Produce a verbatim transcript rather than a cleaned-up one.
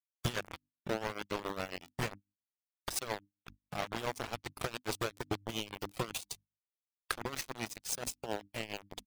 for notoriety. So uh, we also have to credit this record with being the first commercially successful and